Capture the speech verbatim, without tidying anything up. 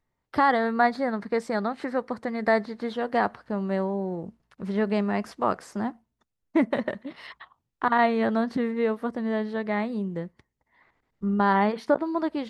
Cara, eu imagino, porque assim, eu não tive a oportunidade de jogar, porque o meu videogame é o Xbox, né? Ai, eu não tive a oportunidade de jogar ainda. Mas todo mundo que